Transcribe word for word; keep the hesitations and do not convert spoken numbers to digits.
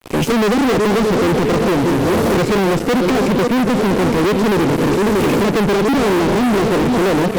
El suelo de la tenga setenta por ciento, pero son las cerca a setecientos cincuenta y ocho milímetros. La temperatura en las ramblas de Barcelona